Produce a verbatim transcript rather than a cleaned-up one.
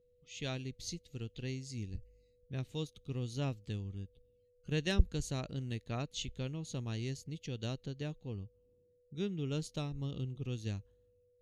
și a lipsit vreo trei zile. Mi-a fost grozav de urât. Credeam că s-a înnecat și că nu o să mai ies niciodată de acolo. Gândul ăsta mă îngrozea.